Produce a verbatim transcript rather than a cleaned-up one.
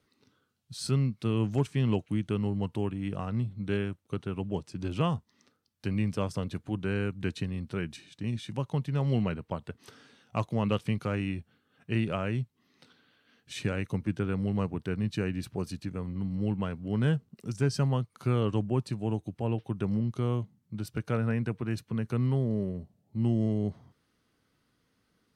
sunt, vor fi înlocuite în următorii ani de către roboți. Deja tendința asta a început de decenii întregi, știi? Și va continua mult mai departe. Acum, dat fiindcă ai A I și ai computere mult mai puternice, ai dispozitive mult mai bune, îți dai seama că roboții vor ocupa locuri de muncă despre care înainte puteai spune că nu, nu,